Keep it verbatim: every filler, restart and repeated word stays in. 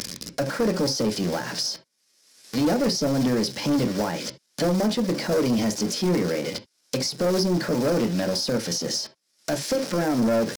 a critical safety lapse. The other cylinder is painted white, though much of the coating has deteriorated, exposing corroded metal surfaces. A thick brown rope